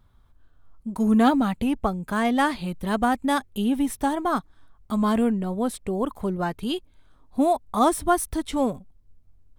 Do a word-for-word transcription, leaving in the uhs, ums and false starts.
ગુના માટે પંકાયેલા હૈદરાબાદના એ વિસ્તારમાં અમારો નવો સ્ટોર ખોલવાથી હું અસ્વસ્થ છું.